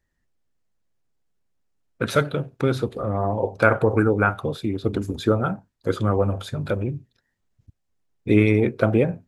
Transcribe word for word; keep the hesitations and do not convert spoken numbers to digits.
Exacto, puedes op- ah, optar por ruido blanco si eso te funciona, es una buena opción también. Eh, también.